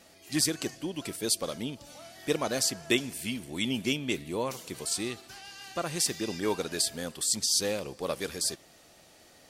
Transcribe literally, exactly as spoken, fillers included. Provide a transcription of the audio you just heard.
Dizer que tudo o que fez para mim permanece bem vivo e ninguém melhor que você para receber o meu agradecimento sincero por haver recebido.